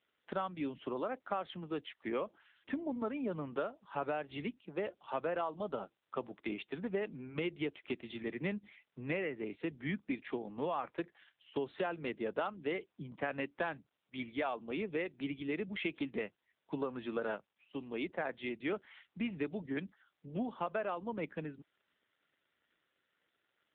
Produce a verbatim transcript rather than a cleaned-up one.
arttıran bir unsur olarak karşımıza çıkıyor. Tüm bunların yanında habercilik ve haber alma da kabuk değiştirdi ve medya tüketicilerinin neredeyse büyük bir çoğunluğu artık sosyal medyadan ve internetten bilgi almayı ve bilgileri bu şekilde kullanıcılara sunmayı tercih ediyor. Biz de bugün bu haber alma mekanizması